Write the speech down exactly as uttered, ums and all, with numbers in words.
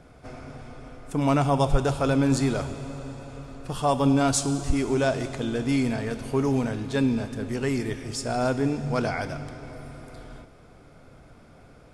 ثم نهض فدخل منزله، فخاض الناس في أولئك الذين يدخلون الجنة بغير حساب ولا عذاب.